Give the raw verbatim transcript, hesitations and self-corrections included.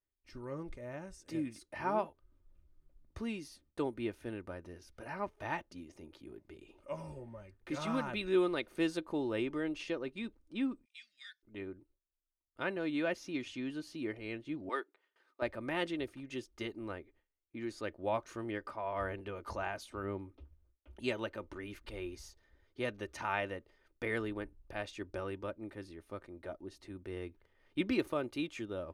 drunk ass. Dude, how... Please don't be offended by this, but how fat do you think you would be? Oh, my God. Because you wouldn't be doing, like, physical labor and shit. Like, you, you, you work, dude. I know you. I see your shoes. I see your hands. You work. Like, imagine if you just didn't, like, you just, like, walked from your car into a classroom. You had, like, a briefcase. You had the tie that barely went past your belly button because your fucking gut was too big. You'd be a fun teacher, though.